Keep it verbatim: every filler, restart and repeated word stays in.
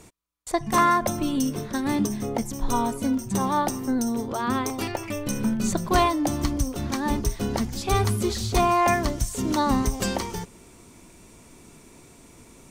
sa kapihan. Let's pause and talk for a while. Sa kwentuhan, a chance to share a smile.